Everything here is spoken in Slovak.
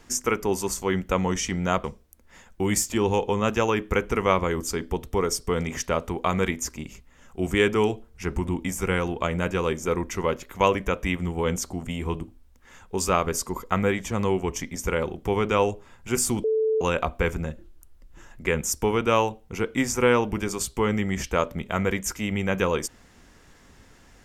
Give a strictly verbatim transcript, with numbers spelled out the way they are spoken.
stretol so svojím tamojším nápom. Uistil ho o naďalej pretrvávajúcej podpore Spojených štátov amerických. Uviedol, že budú Izraelu aj naďalej zaručovať kvalitatívnu vojenskú výhodu. O záväzkoch Američanov voči Izraelu povedal, že sú a pevné. Gantz povedal, že Izrael bude so Spojenými štátmi americkými naďalej